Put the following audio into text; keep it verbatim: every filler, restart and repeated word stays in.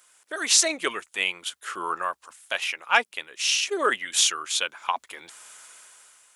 Very singular things occur in our profession, I can assure you, sir, said Hopkins.